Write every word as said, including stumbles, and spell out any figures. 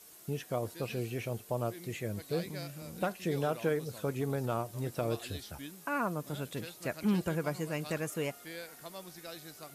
Zniżka o sto sześćdziesiąt ponad tysięcy. Tak czy inaczej schodzimy na niecałe trzysta. A, no to rzeczywiście. To chyba się zainteresuje.